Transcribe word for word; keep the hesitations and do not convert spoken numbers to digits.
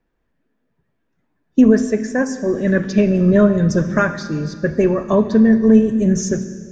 He was successful in obtaining millions of proxies, but they were ultimately insufficient.